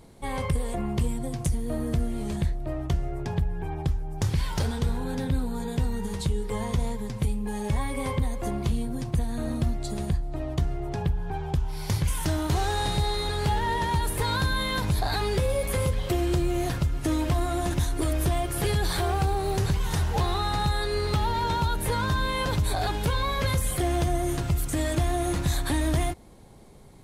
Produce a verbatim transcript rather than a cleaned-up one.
I couldn't give it to you. And I know, and I know, and I know that you got everything, but I got nothing here without you. So one last time, I need to be the one who takes you home. One more time, I promise after that I'll let